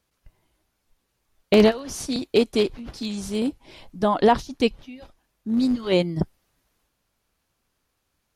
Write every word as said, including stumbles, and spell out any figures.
Elle a aussi été utilisée dans l'architecture minoenne.